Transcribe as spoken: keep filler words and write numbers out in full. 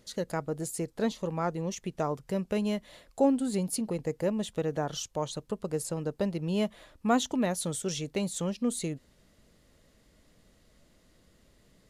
que acaba de ser transformado em um hospital de campanha com duzentas e cinquenta camas para dar resposta à propagação da pandemia, mas começam a surgir tensões no seio